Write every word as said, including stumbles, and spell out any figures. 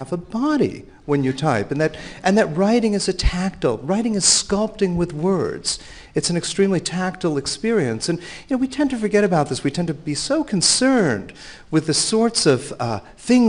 have a body when you type, and that and that writing is a tactile. Writing is sculpting with words. It's an extremely tactile experience, and you know we tend to forget about this. We tend to be so concerned with the sorts of uh, things